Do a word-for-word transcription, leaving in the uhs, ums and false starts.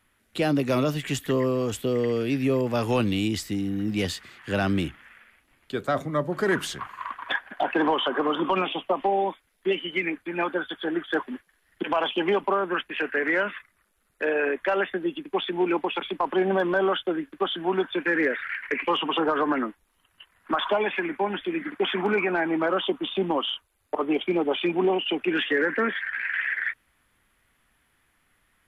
και αν δεν κάνω λάθος και στο, στο ίδιο βαγόνι ή στην ίδια γραμμή. Και τα έχουν αποκρύψει. Ακριβώς, ακριβώς. Λοιπόν, να σας τα πω τι έχει γίνει, τι νεότερες εξελίξεις έχουμε. Την Παρασκευή ο πρόεδρος της εταιρείας ε, κάλεσε διοικητικό συμβούλιο. Όπως σας είπα πριν, είμαι μέλος στο διοικητικό συμβούλιο της εταιρείας, εκπρόσωπος εργαζομένων. Μας κάλεσε λοιπόν στο διοικητικό συμβούλιο για να ενημερώσει επισήμως ο διευθύνοντας σύμβουλος, ο κ. Χερέτας,